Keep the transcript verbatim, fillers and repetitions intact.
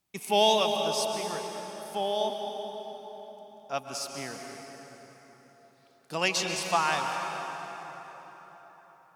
Be full of the Spirit, full of the Spirit. Galatians five.